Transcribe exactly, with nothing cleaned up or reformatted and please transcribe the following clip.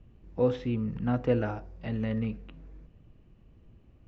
Osim, Nutella, and Laneige.